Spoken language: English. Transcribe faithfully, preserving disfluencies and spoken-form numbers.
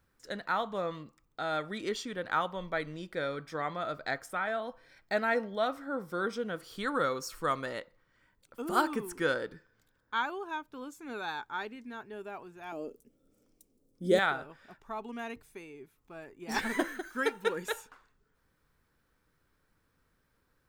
an album, uh, reissued an album by Nico, Drama of Exile, and I love her version of Heroes from it. Ooh, fuck, it's good. I will have to listen to that. I did not know that was out. Yeah. Nico, a problematic fave, but yeah, great voice.